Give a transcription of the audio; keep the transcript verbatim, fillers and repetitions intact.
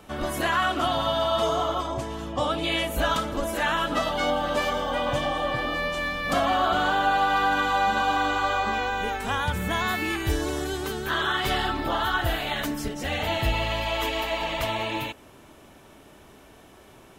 Pozdramo, on je za pozdramo. Oh, because of you, I am what I am today.